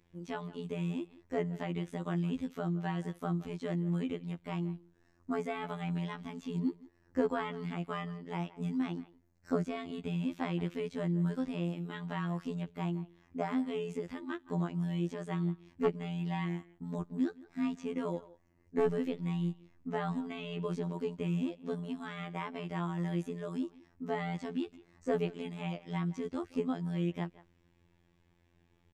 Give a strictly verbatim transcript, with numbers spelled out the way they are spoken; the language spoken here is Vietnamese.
Trong y tế, cần phải được Sở Quản lý Thực phẩm và Dược phẩm phê chuẩn mới được nhập cảnh. Ngoài ra, vào ngày mười lăm tháng chín, cơ quan hải quan lại nhấn mạnh khẩu trang y tế phải được phê chuẩn mới có thể mang vào khi nhập cảnh, đã gây sự thắc mắc của mọi người cho rằng việc này là một nước hai chế độ. Đối với việc này, vào hôm nay, Bộ trưởng Bộ Kinh tế Vương Mỹ Hoa đã bày tỏ lời xin lỗi và cho biết do việc liên hệ làm chưa tốt khiến mọi người gặp